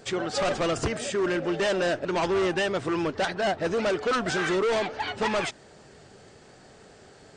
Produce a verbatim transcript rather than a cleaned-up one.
شؤون صفات فلسطين، شؤون البلدان المعضوية دائما في الأمم المتحدة، هذوما الكل باش نزوروهم ثم